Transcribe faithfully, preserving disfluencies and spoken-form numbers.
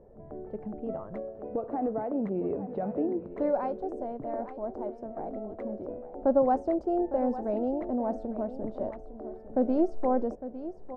to compete on. What kind of riding do you do? Jumping? Through I H S A, there are four types of riding you can do. For the Western team, there's reining and Western horsemanship. For these four dis- for these four